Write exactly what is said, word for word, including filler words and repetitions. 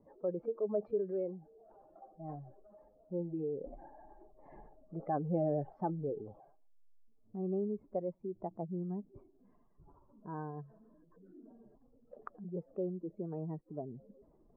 for the sake of my children, yeah, maybe they come here someday. My name is Teresita Kahimat. Uh, I just came to see my husband.